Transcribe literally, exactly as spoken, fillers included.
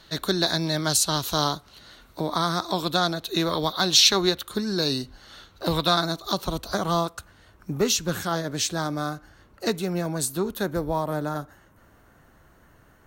كل أن مسافة وأغدانة وعلى الشوية كلي أغدانة أطرت عراق بش بخايا بشلامة اديم يوم ازدوته بوارلا